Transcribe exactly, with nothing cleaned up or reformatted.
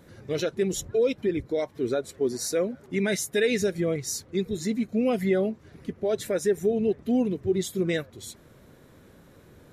Nós já temos oito helicópteros à disposição e mais três aviões, inclusive com um avião que pode fazer voo noturno por instrumentos.